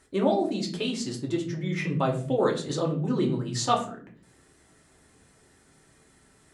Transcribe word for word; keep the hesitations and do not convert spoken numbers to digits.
In all of these cases, the distribution by force is unwillingly suffered.